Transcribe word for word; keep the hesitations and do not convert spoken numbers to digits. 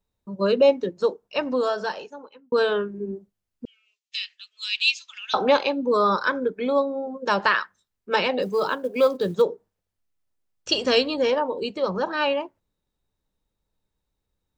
với bên tuyển dụng, em vừa dạy xong rồi em vừa tuyển được người đi xuất khẩu lao động nhá, em vừa ăn được lương đào tạo mà em lại vừa ăn được lương tuyển dụng. Chị thấy như thế là một ý tưởng rất hay đấy.